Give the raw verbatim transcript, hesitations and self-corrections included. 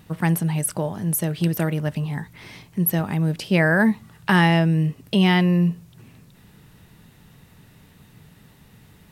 were friends in high school, and so he was already living here. And so I moved here, um, and